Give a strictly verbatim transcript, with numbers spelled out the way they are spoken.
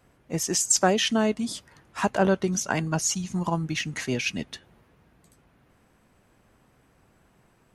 Es ist zweischneidig, hat allerdings einen massiven rhombischen Querschnitt.